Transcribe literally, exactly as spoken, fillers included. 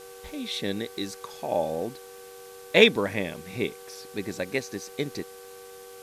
patient is called Abraham Hicks, because I guess this entity